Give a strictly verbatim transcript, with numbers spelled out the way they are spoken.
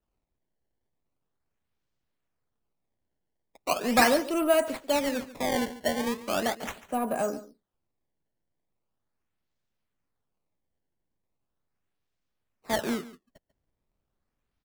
وبعدين طول الوقت اشتغل اشتغل اشتغل فلا صعب قوي. حقيقي.